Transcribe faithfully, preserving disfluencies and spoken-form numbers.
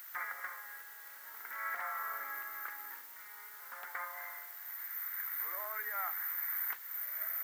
Gloria.